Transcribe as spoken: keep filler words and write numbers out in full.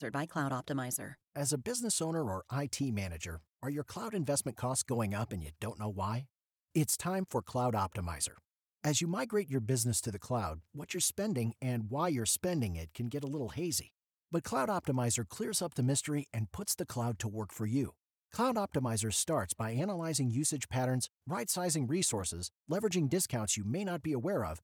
by Cloud Optimizer. As a business owner or I T manager, are your cloud investment costs going up and you don't know why? It's time for Cloud Optimizer. As you migrate your business to the cloud, what you're spending and why you're spending it can get a little hazy. But Cloud Optimizer clears up the mystery and puts the cloud to work for you. Cloud Optimizer starts by analyzing usage patterns, right-sizing resources, leveraging discounts you may not be aware of,